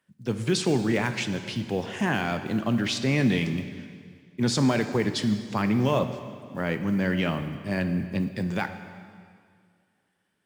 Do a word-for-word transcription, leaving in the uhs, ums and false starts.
the visceral reaction that people have in understanding, you know, some might equate it to finding love, right, when they're young, and and and that